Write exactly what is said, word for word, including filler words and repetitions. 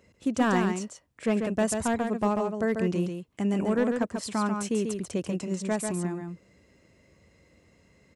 He dined, drank the best part of a bottle of Burgundy, and then ordered a cup of strong tea to be taken to his dressing room.